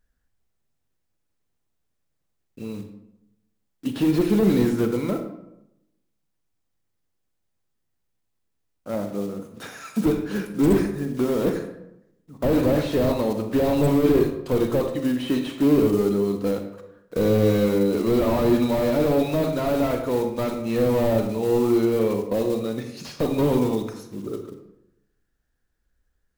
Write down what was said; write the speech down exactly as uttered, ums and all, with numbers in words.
Hmm. İkinci filmini izledin mi? Ha, doğru. Değil mi? Değil mi? Hayır, ben şey anlamadım. Bir anda böyle tarikat gibi bir şey çıkıyor ya böyle orada. Ee, Böyle ayin mayin. Hani onlar ne alaka, onlar niye var, ne oluyor falan, hani hiç anlamadım o kısmı zaten.